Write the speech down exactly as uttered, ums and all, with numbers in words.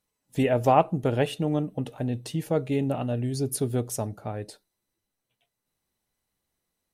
Wir erwarten Berechnungen und eine tiefergehende Analyse zur Wirksamkeit.